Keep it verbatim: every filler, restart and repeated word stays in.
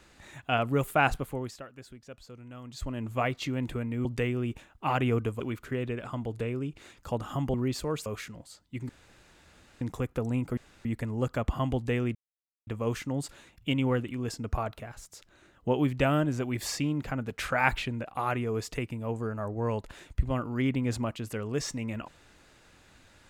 Uh, real fast before we start this week's episode of Known, just want to invite you into a new daily audio device we've created at Humble Daily called Humble Resource Devotionals. You can, you can click the link, or you can look up Humble Daily Devotionals anywhere that you listen to podcasts. What we've done is that we've seen kind of the traction that audio is taking over in our world. People aren't reading as much as they're listening, and